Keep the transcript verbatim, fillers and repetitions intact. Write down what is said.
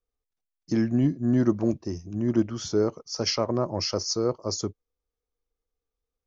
Il n'eut nulle bonté, nulle douceur, s'acharna en chasseur à ce